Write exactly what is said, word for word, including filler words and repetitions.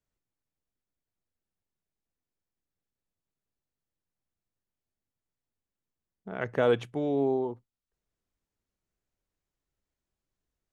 Ah, cara, tipo.